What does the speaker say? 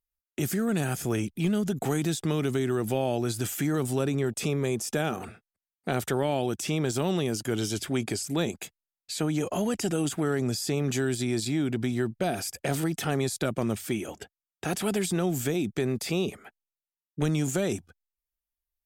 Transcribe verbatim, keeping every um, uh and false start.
If you're an athlete, you know the greatest motivator of all is the fear of letting your teammates down. After all, a team is only as good as its weakest link. So you owe it to those wearing the same jersey as you to be your best every time you step on the field. That's why there's no vape in team. When you vape,